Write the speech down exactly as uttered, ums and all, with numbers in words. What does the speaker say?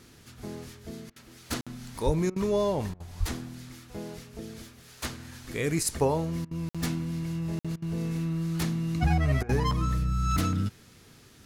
come un uomo che risponde